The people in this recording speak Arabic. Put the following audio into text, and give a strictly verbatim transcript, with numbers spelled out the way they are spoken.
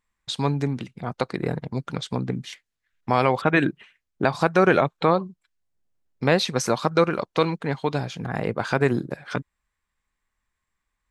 عثمان ديمبلي اعتقد، يعني ممكن عثمان ديمبلي. ما لو خد ال... لو خد دوري الابطال ماشي، بس لو خد دوري الابطال ممكن ياخدها عشان هيبقى خد ال... خد